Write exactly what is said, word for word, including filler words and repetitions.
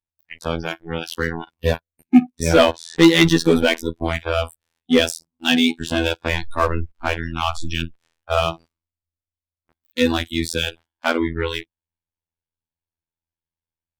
It's not exactly where that straight went. Yeah. yeah. So, it, it just goes back to the point of, yes, ninety-eight percent of that plant, carbon, hydrogen, oxygen. Um, and like you said, how do we really